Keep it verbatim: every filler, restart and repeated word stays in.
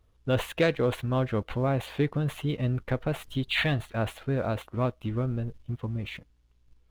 The schedules module provides frequency and capacity trends as well as route development information.